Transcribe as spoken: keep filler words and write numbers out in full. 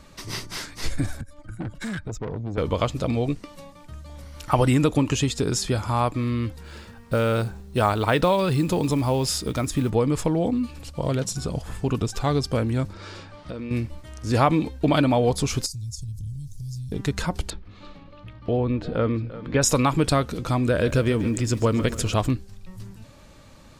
Das war irgendwie sehr überraschend am Morgen. Aber die Hintergrundgeschichte ist, wir haben äh, ja leider hinter unserem Haus ganz viele Bäume verloren. Das war letztens auch Foto des Tages bei mir. Ähm, sie haben, um eine Mauer zu schützen, ganz viele Bäume quasi gekappt. Und ähm, gestern Nachmittag kam der L K W, um diese Bäume wegzuschaffen.